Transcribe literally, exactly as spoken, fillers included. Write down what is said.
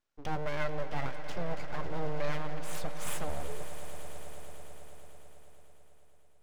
De même de la tour à lui-même sur scène.